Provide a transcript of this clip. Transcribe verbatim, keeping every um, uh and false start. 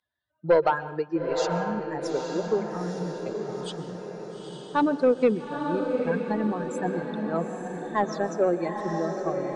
با برنامه‌گیری شامل از رادیو قرآن خدمت شما. همانطور که می‌دانید رهبر معظم انقلاب حضرت آیت الله